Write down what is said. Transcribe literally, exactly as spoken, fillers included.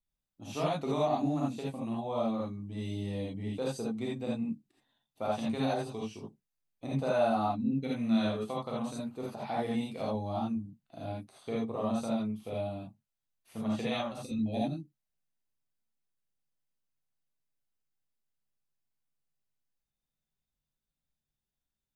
مشروع التجارة عموما شايف إن هو بي... بيكسب جدا، فعشان كده عايز أخشه. أنت ممكن بتفكر مثلا تفتح حاجة ليك، أو عندك خبرة مثلا في في مشاريع مثلا معينة؟